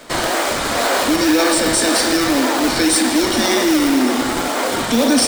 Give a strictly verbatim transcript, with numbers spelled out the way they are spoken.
um milhão e setecentos mil no, no Facebook e todas